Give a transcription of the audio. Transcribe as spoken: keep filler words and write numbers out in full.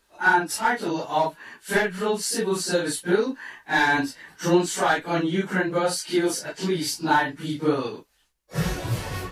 and title of Federal Civil Service Bill, and drone strike on Ukraine bus kills at least nine people.